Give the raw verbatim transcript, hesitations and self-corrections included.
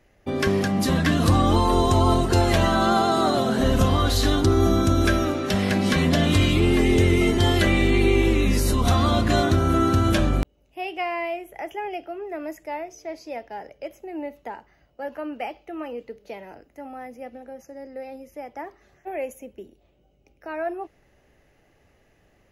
जग हो गया है रोशन, ये नई नई सुहागन। Hey guys, अस्सलाम वालेकुम, नमस्कार, सत श्री अकाल। It's me Mifta. Welcome back to my YouTube channel. तो मैं आज আপোনালোকৰ ওচৰত লৈ আহিছো এটা ৰেচিপি, কাৰণ মোক